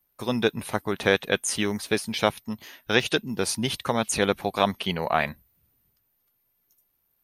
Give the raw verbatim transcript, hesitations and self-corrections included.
gegründeten Fakultät Erziehungswissenschaften richteten das nicht-kommerzielle Programmkino ein.